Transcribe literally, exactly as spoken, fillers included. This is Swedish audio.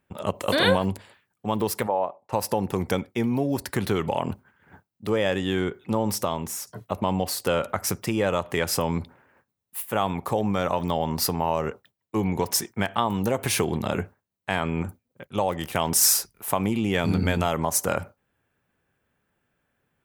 Att, att mm. om, man, om man då ska vara, ta ståndpunkten emot kulturbarn, då är det ju någonstans att man måste acceptera att det som framkommer av någon som har umgåtts med andra personer än Lagercrantz-familjen mm. med närmaste